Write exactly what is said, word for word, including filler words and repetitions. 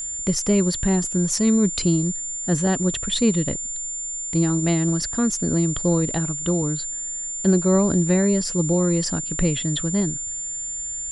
This day was passed in the same routine as that which preceded it. The young man was constantly employed out of doors, and the girl in various laborious occupations within.